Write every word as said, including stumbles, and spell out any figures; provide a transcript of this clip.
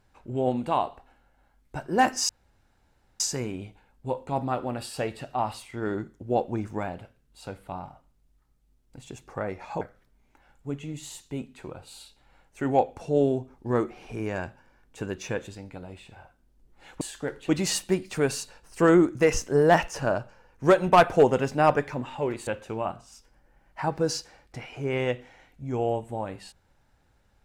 warmed up. But let's see what God might want to say to us through what we've read so far. Let's just pray. Would you speak to us through what Paul wrote here to the churches in Galatia? Scripture. Would you speak to us through this letter written by Paul that has now become Holy Spirit to us? Help us to hear your voice.